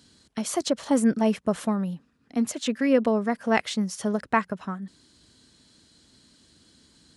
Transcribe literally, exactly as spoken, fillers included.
I've such a pleasant life before me, and such agreeable recollections to look back upon.